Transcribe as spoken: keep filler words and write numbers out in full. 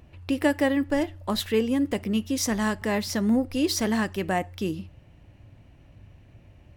टीकाकरण पर ऑस्ट्रेलियन तकनीकी सलाहकार समूह की सलाह के बाद की।